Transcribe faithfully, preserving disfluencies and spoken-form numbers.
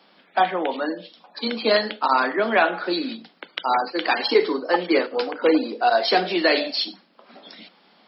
但是我们今天啊、呃、仍然可以啊、呃、是感谢主的恩典，我们可以呃相聚在一起。